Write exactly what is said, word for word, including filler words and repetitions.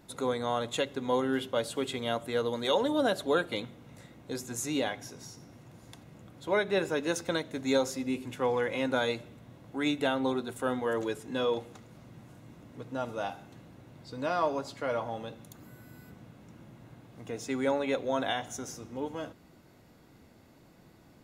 what's going on. I checked the motors by switching out the other one. The only one that's working is the Z-axis. So what I did is I disconnected the L C D controller and I re-downloaded the firmware with no, with none of that. So now let's try to home it. Okay, see, we only get one axis of movement.